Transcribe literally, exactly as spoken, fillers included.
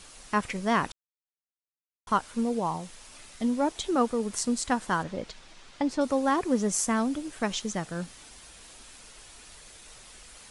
After that, hot from the wall, and rubbed him over with some stuff out of it, until the lad was as sound and fresh as ever.